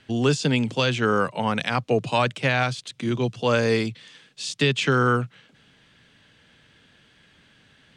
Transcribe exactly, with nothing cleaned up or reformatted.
listening pleasure on Apple Podcast, Google Play, Stitcher,